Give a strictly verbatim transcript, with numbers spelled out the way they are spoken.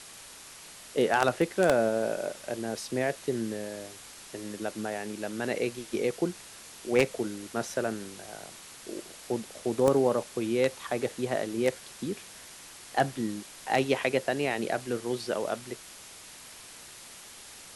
إيه على فكرة، أنا سمعت إن إن لما يعني لما أنا آجي آكل وآكل مثلا خض- خضار ورقيات، حاجة فيها ألياف كتير قبل أي حاجة تانية، يعني قبل الرز أو قبل